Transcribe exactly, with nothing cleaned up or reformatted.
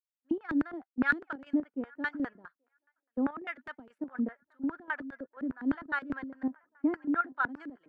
നീ അന്ന് ഞാൻ പറയുന്നത് കേൾക്കാനില്ലടാ. ലോൺ എടുത്ത പൈസ കൊണ്ട് ചൂതാടുന്നത് ഒരു നല്ല കാര്യമല്ലെന്ന് ഞാൻ നിന്നോട് പറഞ്ഞതല്ലേ.